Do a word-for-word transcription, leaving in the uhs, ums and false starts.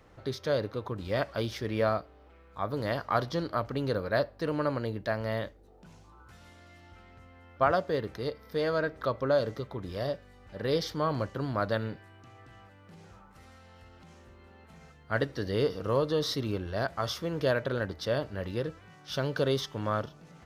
ஆர்டிஸ்டாக இருக்கக்கூடிய ஐஸ்வர்யா. அவங்க அர்ஜுன் அப்படிங்கிறவரை திருமணம் பண்ணிக்கிட்டாங்க. பல பேருக்கு ஃபேவரட் கப்புளாக இருக்கக்கூடிய ரேஷ்மா மற்றும் மதன். அடுத்தது ரோஜா சீரியலில் அஸ்வின் கேரக்டரில் நடித்த நடிகர் சங்கரேஷ் குமார்.